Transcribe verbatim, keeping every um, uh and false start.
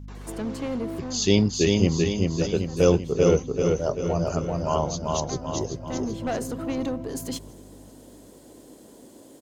It seemed to him, to him that it fell to earth about one hundred miles, miles, miles. Ich weiß doch, wie du bist. Ich